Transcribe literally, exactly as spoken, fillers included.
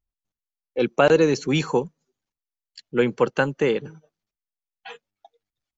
El padre de su hijo, lo importante era.